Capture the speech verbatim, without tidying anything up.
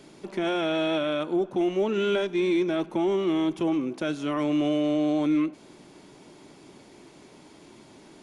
شركاؤكم الذين كنتم تزعمون